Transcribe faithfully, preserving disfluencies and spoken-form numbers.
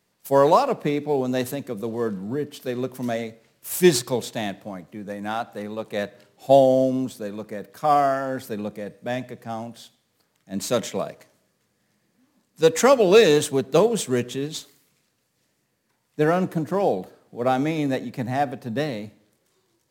For a lot of people, when they think of the word rich, they look from a physical standpoint, do they not? They look at homes, they look at cars, they look at bank accounts, and such like. The trouble is, with those riches, they're uncontrolled. What I mean that you can have it today,